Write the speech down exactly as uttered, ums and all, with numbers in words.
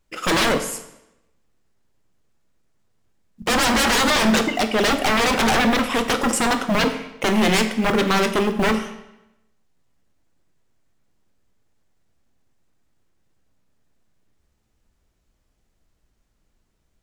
خلاص. طبعا بقى بعيدا عن بقية الأكلات، أولا أنا أول مرة في حياتي آكل سمك مر، كان هناك مر بمعنى كلمة مر.